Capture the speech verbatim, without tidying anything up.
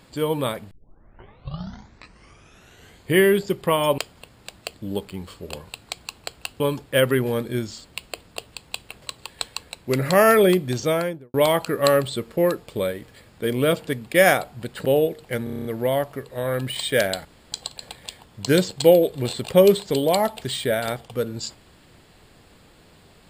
Still not. Here's the problem looking for. Everyone is. When Harley designed the rocker arm support plate, they left a gap between the bolt and the rocker arm shaft. This bolt was supposed to lock the shaft, but instead